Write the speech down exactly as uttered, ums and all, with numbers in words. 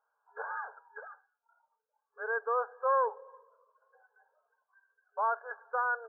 मेरे दोस्तों, पाकिस्तान